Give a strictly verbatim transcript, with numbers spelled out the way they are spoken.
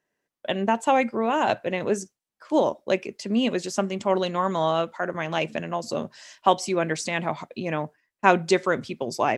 And that's how I grew up. And it was cool. Like, to me, it was just something totally normal, a part of my life. And it also helps you understand how, you know, how different people's lives